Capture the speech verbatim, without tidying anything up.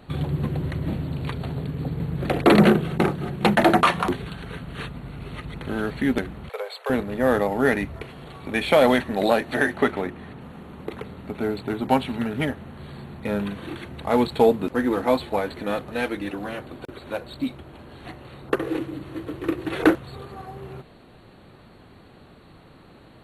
There are a few that I spread in the yard already, so they shy away from the light very quickly. But there's there's a bunch of them in here, and I was told that regular houseflies cannot navigate a ramp that's that steep.